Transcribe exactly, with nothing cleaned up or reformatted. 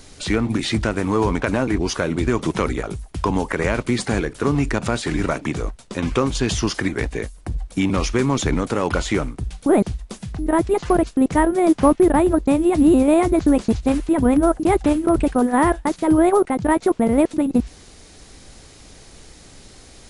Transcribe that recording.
Visita de nuevo mi canal y busca el video tutorial, cómo crear pista electrónica fácil y rápido. Entonces suscríbete. Y nos vemos en otra ocasión. Bueno, gracias por explicarme el copyright, no tenía ni idea de su existencia. Bueno, ya tengo que colgar. Hasta luego, catracho, perder veinte.